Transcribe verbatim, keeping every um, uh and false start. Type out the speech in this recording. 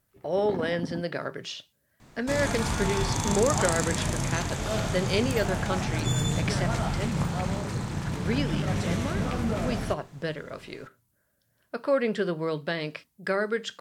all lands in the garbage. Americans produce more garbage per capita than any other country except Denmark. Really, Denmark? We thought better of you. According to the World Bank, garbage